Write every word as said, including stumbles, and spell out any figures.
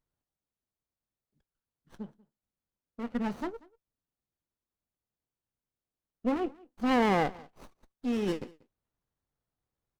だからそのなんか、いい